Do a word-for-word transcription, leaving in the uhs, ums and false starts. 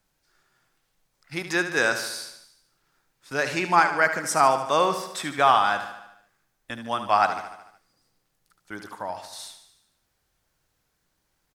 He did this so that he might reconcile both to God in one body through the cross.